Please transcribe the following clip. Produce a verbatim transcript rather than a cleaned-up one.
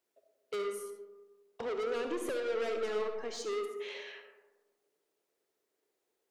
is holding on to Sarah right now because she's